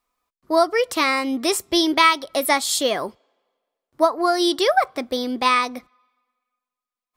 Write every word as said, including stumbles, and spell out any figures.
We'll pretend this beanbag is a shoe. What will you do with the beanbag?